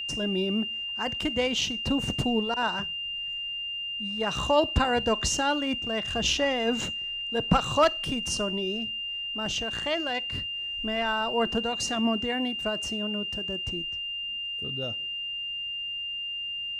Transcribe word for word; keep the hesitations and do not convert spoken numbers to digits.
שלמים, עד כדי שיתוף פעולה, יכול פרדוקסלית לחשב לפחות קיצוני מאשר חלק מהאורתודוקסיה המודרנית והציונות הדתית. תודה.